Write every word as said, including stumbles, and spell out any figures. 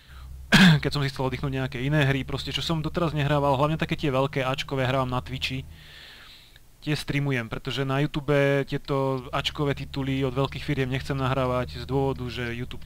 keď som si chcel oddychnúť nejaké iné hry, proste čo som doteraz nehrával, hlavne také tie veľké Ačkové hrávam na Twitchi. Tie streamujem, pretože na YouTube tieto Ačkové tituly od veľkých firiem nechcem nahrávať z dôvodu, že YouTube